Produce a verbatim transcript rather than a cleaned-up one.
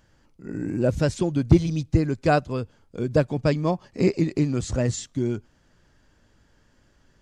la façon de délimiter le cadre d'accompagnement et, et, et ne serait-ce que